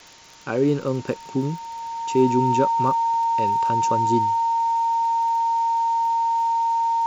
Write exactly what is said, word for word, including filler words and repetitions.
Irene Ng Phek Hoong, Chay Jung Jun Mark and Tan Chuan Jin.